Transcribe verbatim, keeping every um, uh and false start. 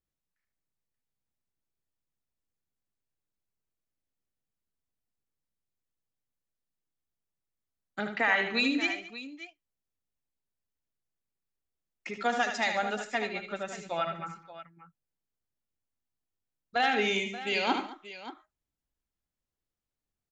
Ok, quindi che cosa, cioè quando scavi che cosa si forma? Bravissimo.